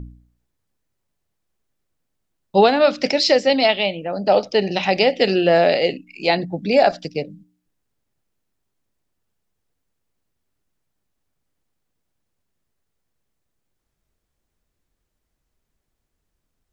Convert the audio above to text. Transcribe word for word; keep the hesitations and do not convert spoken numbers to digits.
هو انا ما بفتكرش اسامي اغاني، لو انت قلت الحاجات ال ال- يعني كوبليه افتكر.